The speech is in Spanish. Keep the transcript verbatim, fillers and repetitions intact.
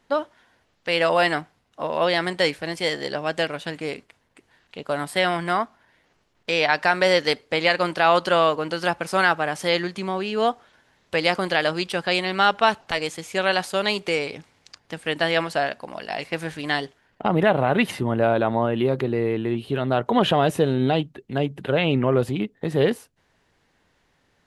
pero bueno, o- obviamente a diferencia de, de los Battle Royale que, que conocemos, ¿no? Eh, acá en vez de, de pelear contra otro, contra otras personas para ser el último vivo, peleas contra los bichos que hay en el mapa hasta que se cierra la zona y te, te enfrentas, digamos, a, como la- al jefe final. Ah, mirá, rarísimo la, la modalidad que le, le dijeron dar. ¿Cómo se llama? ¿Es el Night, Night Rain o algo así? ¿Ese es?